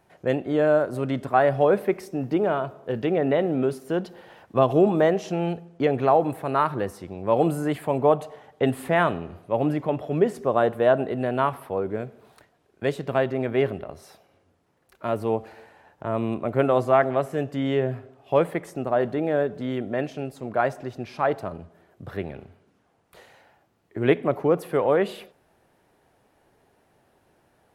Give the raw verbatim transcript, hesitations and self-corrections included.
Wenn ihr so die drei häufigsten Dinge, äh, Dinge nennen müsstet, warum Menschen ihren Glauben vernachlässigen, warum sie sich von Gott entfernen, warum sie kompromissbereit werden in der Nachfolge, welche drei Dinge wären das? Also ähm, man könnte auch sagen, was sind die häufigsten drei Dinge, die Menschen zum geistlichen Scheitern bringen? Überlegt mal kurz für euch.